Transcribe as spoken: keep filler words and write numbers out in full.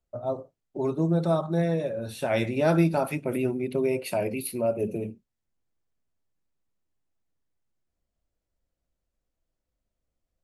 अब उर्दू में तो आपने शायरियाँ भी काफी पढ़ी होंगी, तो एक शायरी सुना देते।